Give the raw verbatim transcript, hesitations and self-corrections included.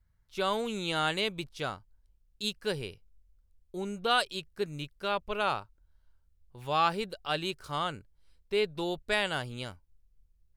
च'ऊं ञ्याणें बिच्चा इक हे, उं'दा इक निक्का भ्राऽ वाहिद अली खान ते दो भैनां हियां।